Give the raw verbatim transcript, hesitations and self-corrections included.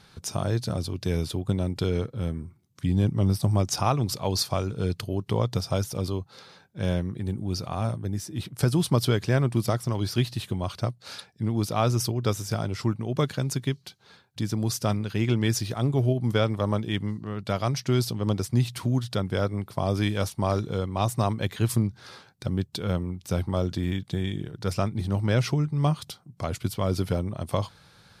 Zeit, also der sogenannte, ähm, wie nennt man das nochmal, Zahlungsausfall äh, droht dort. Das heißt also ähm, in den U S A, wenn ich ich versuche es mal zu erklären und du sagst dann, ob ich es richtig gemacht habe. In den U S A ist es so, dass es ja eine Schuldenobergrenze gibt. Diese muss dann regelmäßig angehoben werden, weil man eben äh, daran stößt. Und wenn man das nicht tut, dann werden quasi erstmal äh, Maßnahmen ergriffen, damit, ähm, sag ich mal, die, die, das Land nicht noch mehr Schulden macht. Beispielsweise werden einfach